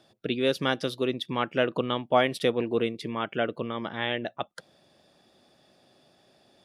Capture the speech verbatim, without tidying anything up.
previous matches గురించి మాట్లాడుకున్నాం, points table గురించి మాట్లాడుకున్నాం అండ్ అప్